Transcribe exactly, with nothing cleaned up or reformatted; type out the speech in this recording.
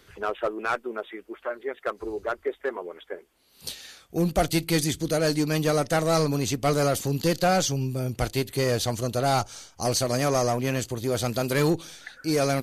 Al final s'ha donat unes circumstàncies que han provocat que estem on estem. Un partit que es disputarà el diumenge a la tarda al Municipal de les Fontetes, un partit que s'enfrontarà al Cerdanyola, a la Unió Esportiva Sant Andreu, i el